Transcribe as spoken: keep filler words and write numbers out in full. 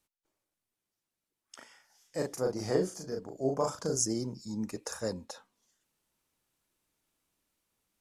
Etwa die Hälfte der Beobachter sehen ihn getrennt.